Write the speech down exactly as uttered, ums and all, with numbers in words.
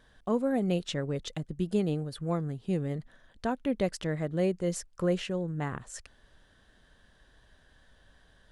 Over a nature which at the beginning was warmly human, Doctor Dexter had laid this glacial mask.